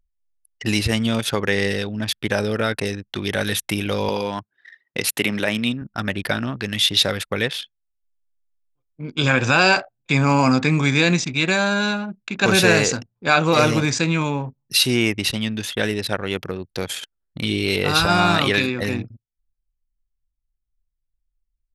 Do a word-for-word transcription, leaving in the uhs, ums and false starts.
El diseño sobre una aspiradora que tuviera el estilo streamlining americano, que no sé si sabes cuál es. La verdad que no, no tengo idea ni siquiera qué Pues carrera es eh, esa. Algo, algo de eh, diseño. sí, diseño industrial y desarrollo de productos. Y esa, Ah, y ok, el, ok. el-